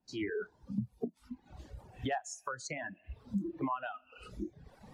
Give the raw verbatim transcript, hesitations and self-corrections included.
here. Yes, firsthand. Come on up.